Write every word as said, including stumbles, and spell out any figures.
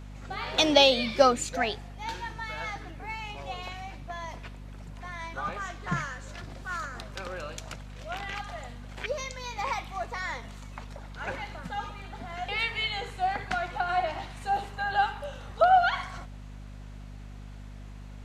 and they go straight.